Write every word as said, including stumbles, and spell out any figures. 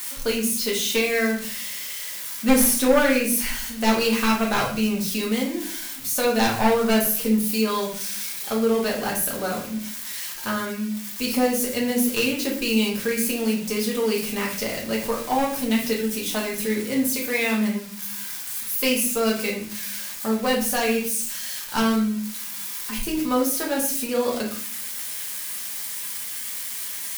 place to share the stories that we have about being human so that all of us can feel a little bit less alone. Um, because in this age of being increasingly digitally connected, like we're all connected with each other through Instagram and Facebook and our websites, um, I think most of us feel a